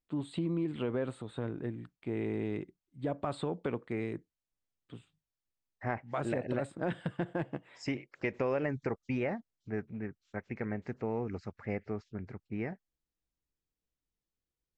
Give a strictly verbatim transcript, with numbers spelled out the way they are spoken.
tu símil reverso, o sea, el, el que ya pasó, pero que pues Ajá, va hacia la, la- atrás. sí, que toda la entropía de, de prácticamente todos los objetos, la entropía,